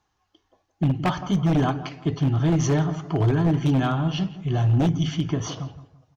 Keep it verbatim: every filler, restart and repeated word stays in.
Une partie du lac est une réserve pour l'alvinage et la nidification.